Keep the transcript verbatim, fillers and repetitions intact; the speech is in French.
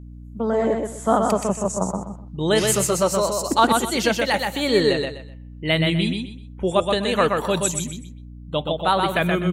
Blitz. Blitz. As-tu déjà fait la file la nuit pour obtenir un produit? Donc on parle des fameux